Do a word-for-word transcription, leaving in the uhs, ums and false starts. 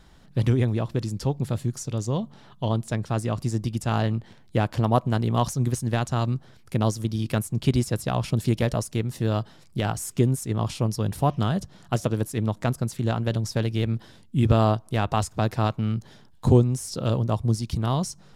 wenn du irgendwie auch über diesen Token verfügst oder so und dann quasi auch diese digitalen ja, Klamotten dann eben auch so einen gewissen Wert haben, genauso wie die ganzen Kiddies jetzt ja auch schon viel Geld ausgeben für ja, Skins eben auch schon so in Fortnite. Also ich glaube, da wird es eben noch ganz, ganz viele Anwendungsfälle geben über ja, Basketballkarten, Kunst äh, und auch Musik hinaus.